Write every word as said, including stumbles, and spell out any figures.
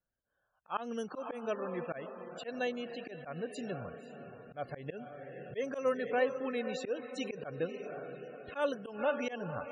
आं नोंखौ बेंगालरनिफ्राय चेन्नाईनि टिकेट दाननो थिनदोंमोन, नाथाय नों बेंगालरनिफ्राय पुणेनिसो टिकेट दानदों। थाल दंना गैया नोंहा?